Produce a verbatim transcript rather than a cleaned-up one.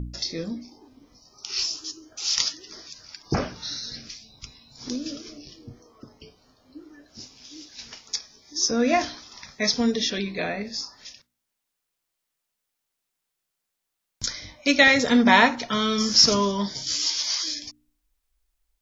two, so yeah, I just wanted to show you guys. Hey guys, I'm back. Um, so